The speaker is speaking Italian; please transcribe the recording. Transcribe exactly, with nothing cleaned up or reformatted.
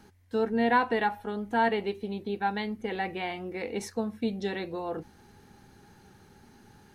tornerà per affrontare definitivamente la gang e sconfiggere Gordon.